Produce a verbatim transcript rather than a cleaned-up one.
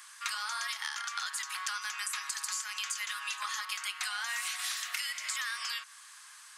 거야. 어차피 떠나면 상처 투성이처럼 미워하게 될걸. 끝장을